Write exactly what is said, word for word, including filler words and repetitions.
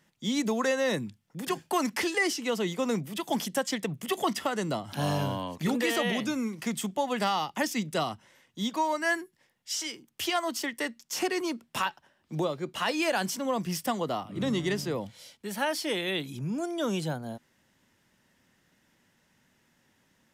이 노래는 무조건 클래식이어서 이거는 무조건 기타 칠 때 무조건 쳐야 된다. 아, 여기서 모든 그 주법을 다 할 수 있다. 이거는 시, 피아노 칠 때 체르니 바 뭐야 그 바이엘 안 치는 거랑 비슷한 거다. 이런 음. 얘기를 했어요. 근데 사실 입문용이잖아요.